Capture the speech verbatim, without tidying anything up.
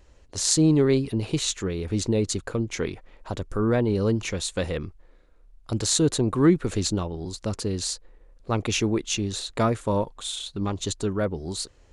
The scenery and history of his native country had a perennial interest for him, and a certain group of his novels, that is, Lancashire Witches, Guy Fawkes, The Manchester Rebels,